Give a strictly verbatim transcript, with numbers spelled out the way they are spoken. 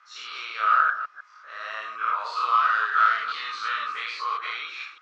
C A R, and also on our Garden Kinsman Facebook page.